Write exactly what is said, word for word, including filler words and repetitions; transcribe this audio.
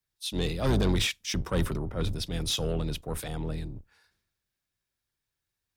It's me. Other than we sh- should pray for the repose of this man's soul and his poor family and